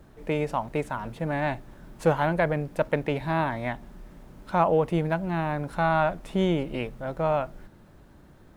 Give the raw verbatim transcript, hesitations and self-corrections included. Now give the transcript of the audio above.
ตีสองตีสามใช่ไหมสุดท้ายมันกลายเป็นจะเป็นตีห้าอย่างเงี้ยค่าโอทีพนักงานค่าที่อีกแล้วก็